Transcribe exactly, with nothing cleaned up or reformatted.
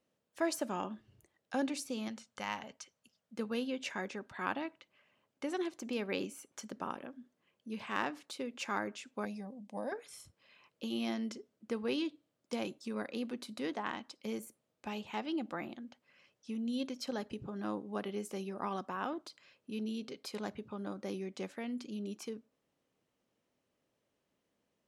First of all, understand that the way you charge your product doesn't have to be a race to the bottom. You have to charge what you're worth, and the way you, that you are able to do that is by having a brand. You need to let people know what it is that you're all about. You need to let people know that you're different. You need to